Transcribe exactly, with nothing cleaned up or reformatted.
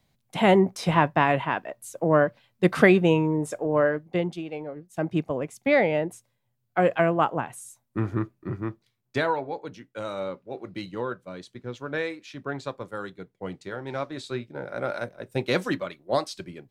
tend to have bad habits, or the cravings or binge eating, or some people experience, are, are a lot less. Mm-hmm, mm-hmm. Daryl, what would you, uh, what would be your advice? Because Renee, she brings up a very good point here. I mean, obviously, you know, I, I think everybody wants to be in